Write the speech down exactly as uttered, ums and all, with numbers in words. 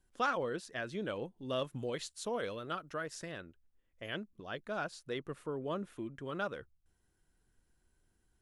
Flowers, as you know, love moist soil and not dry sand, and, like us, they prefer one food to another.